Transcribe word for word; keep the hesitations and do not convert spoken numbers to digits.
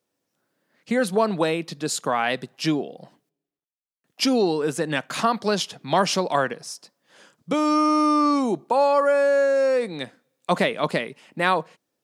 Here's one way to describe Jewel. Jewel is an accomplished martial artist. Boo! Boring! Okay, okay. Now,